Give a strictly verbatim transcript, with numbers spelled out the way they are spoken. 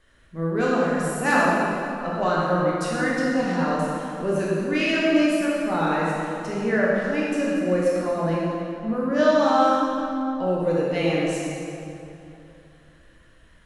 Marilla herself, upon her return to the house, was agreeably surprised to hear a plaintive voice calling, "Marilla," over the banister.